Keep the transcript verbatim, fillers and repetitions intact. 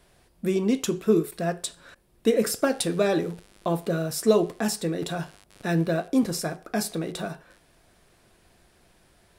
we need to prove that the expected value of the slope estimator and the intercept estimator